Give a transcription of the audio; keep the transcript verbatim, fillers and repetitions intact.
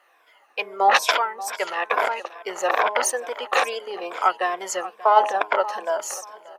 In most ferns, gametophyte is a photosynthetic free-living organism called a protellus.